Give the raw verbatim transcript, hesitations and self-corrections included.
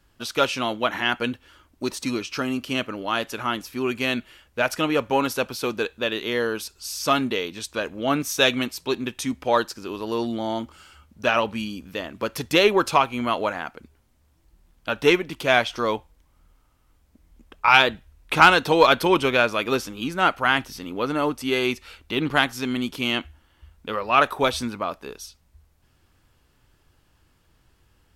discussion on what happened with Steelers training camp and why it's at Heinz Field again. That's going to be a bonus episode that, that it airs Sunday. Just that one segment split into two parts because it was a little long. That'll be then. But today we're talking about what happened. Now, David DeCastro, I kind of told I told you guys, like, listen, he's not practicing. He wasn't at O T As, didn't practice at minicamp. There were a lot of questions about this.